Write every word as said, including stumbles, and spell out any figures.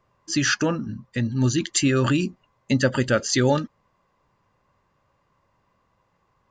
sie Stunden in Musiktheorie, Interpretation